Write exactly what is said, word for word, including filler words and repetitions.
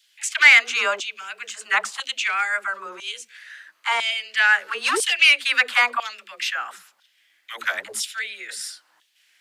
next to my N G O G mug, which is next to the jar of our movies. And uh, when you send me a Kiva, can't go on the bookshelf. Okay. It's for use.